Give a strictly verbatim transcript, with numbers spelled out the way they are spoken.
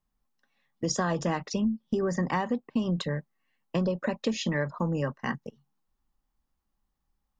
Besides acting, he was an avid painter and a practitioner of homeopathy.